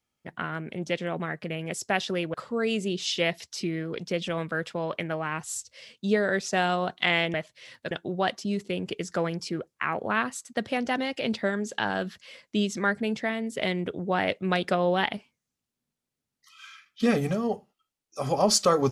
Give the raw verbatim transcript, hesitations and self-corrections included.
um, in digital marketing, especially with crazy shift to digital and virtual in the last year or so. And with what do you think is going to outlast the pandemic in terms of these marketing trends and what might go away? Yeah, you know, I'll start with